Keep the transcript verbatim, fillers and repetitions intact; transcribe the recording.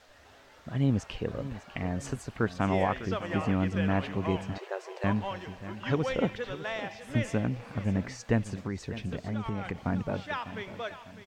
My name is Caleb, and since the first time I walked through Disneyland's magical gates in two thousand ten, I was hooked. Since then, I've done extensive research into anything I could find about Disney.